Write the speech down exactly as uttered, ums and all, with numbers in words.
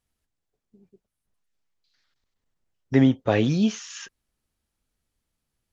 De mi país,